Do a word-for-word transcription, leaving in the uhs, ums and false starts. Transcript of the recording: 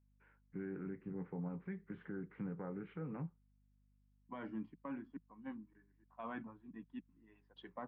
de l'équipe informatique, puisque tu n'es pas le seul, non? Bah, je ne suis pas le seul quand même. Je, je travaille dans une équipe et ça se passe